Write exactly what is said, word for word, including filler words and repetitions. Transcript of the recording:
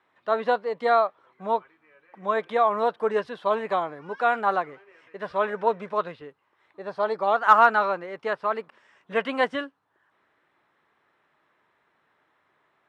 তাৰপিছত এতিয়া মোক মই কিয় অনুৰোধ কৰি আছোঁ ছোৱালীৰ কাৰণে, মোৰ কাৰণে নালাগে। এতিয়া ছোৱালীৰ বহুত বিপদ হৈছে। এতিয়া ছোৱালী ঘৰত অহা নাজানে। এতিয়া ছোৱালীক লেট্ৰিন আছিল,